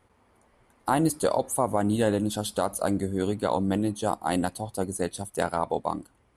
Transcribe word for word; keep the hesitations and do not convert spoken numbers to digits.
Eines der Opfer war niederländischer Staatsangehöriger und Manager einer Tochtergesellschaft der Rabobank.